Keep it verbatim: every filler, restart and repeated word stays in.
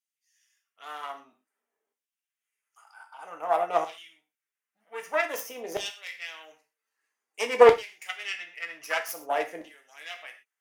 Um, I, I don't know. I don't know how you with where this team is at right now. Anybody that can come in and, and inject some life into your lineup,